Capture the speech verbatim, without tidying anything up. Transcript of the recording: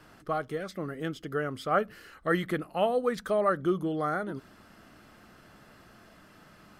podcast on our Instagram site, or you can always call our Google line and